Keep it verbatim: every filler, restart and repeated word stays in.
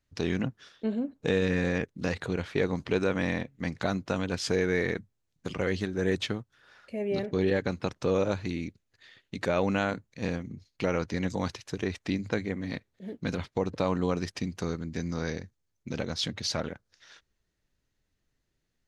treinta y uno. Ujú. Eh, la discografía completa me, me encanta, me la sé de, del revés y el derecho. Qué Las bien. podría cantar todas y, y cada una, em, claro, tiene como esta historia distinta que me, Ujú. me transporta a un lugar distinto dependiendo de, de la canción que salga.